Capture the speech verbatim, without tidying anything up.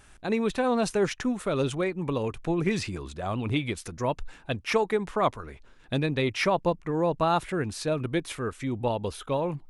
And he was telling us there's two fellas waiting below to pull his heels down when he gets the drop and choke him properly. And then they chop up the rope after and sell the bits for a few bob a skull.